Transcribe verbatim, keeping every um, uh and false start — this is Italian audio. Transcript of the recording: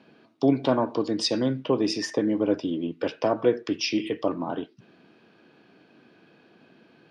Puntano al potenziamento dei sistemi operativi per tablet, P C e palmari.